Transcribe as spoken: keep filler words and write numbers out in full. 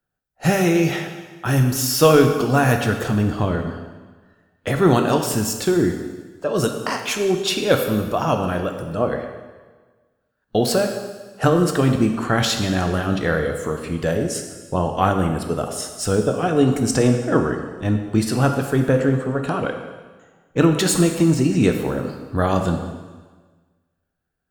Hey, I am so glad you're coming home. Everyone else is too. That was an actual cheer from the bar when I let them know. Also, Helen's going to be crashing in our lounge area for a few days while Eileen is with us, so that Eileen can stay in her room and we still have the free bedroom for Ricardo. It'll just make things easier for him, rather than